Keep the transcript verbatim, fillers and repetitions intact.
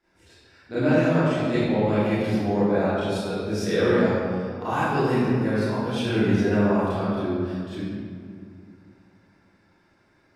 No matter how much you think, well, my gift is more about just uh, this area, I believe that there's opportunities in our lifetime to to